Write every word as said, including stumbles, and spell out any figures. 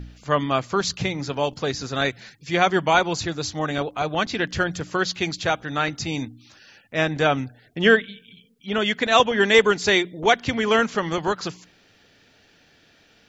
from uh, First Kings of all places. And I, if you have your Bibles here this morning, I, I want you to turn to First Kings chapter nineteen. And um, and you're, you know, you can elbow your neighbor and say, what can we learn from the works of